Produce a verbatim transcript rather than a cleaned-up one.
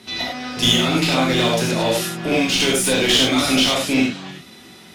Die Anklage lautet auf umstürzerische Machenschaften